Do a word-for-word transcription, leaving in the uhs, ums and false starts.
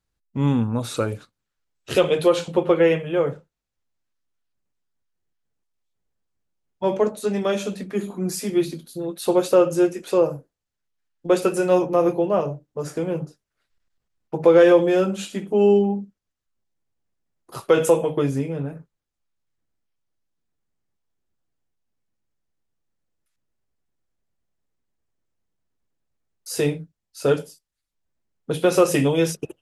Hum, não sei. Realmente, eu acho que o papagaio é melhor. A maior parte dos animais são tipo irreconhecíveis, tipo, tu não- tu só vais estar a dizer, tipo, sei lá, não vais estar a dizer nada, nada com nada, basicamente. O papagaio ao menos, tipo, repete-se alguma coisinha, né? Sim, certo? Mas pensa assim, não ia ser.